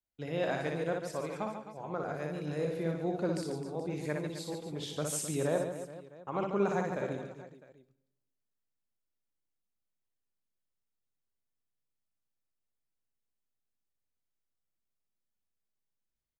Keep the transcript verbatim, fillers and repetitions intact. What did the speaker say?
اللي هي اغاني راب صريحه، وعمل اغاني اللي هي فيها فوكالز وان هو بيغني بصوته مش بس بيراب. عمل كل حاجه تقريبا.